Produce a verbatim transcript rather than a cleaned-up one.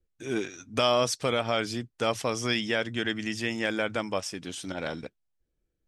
e, daha az para harcayıp daha fazla yer görebileceğin yerlerden bahsediyorsun herhalde.